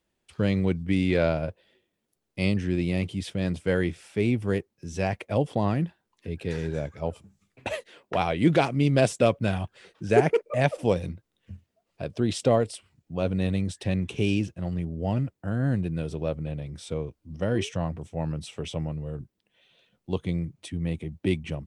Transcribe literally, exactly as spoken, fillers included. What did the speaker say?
spring would be uh, Andrew, the Yankees fan's very favorite Zach Eflin, a k a. Zach Eflin. Wow, you got me messed up now. Zach Eflin had three starts, eleven innings, ten Ks, and only one earned in those eleven innings. So very strong performance for someone we're looking to make a big jump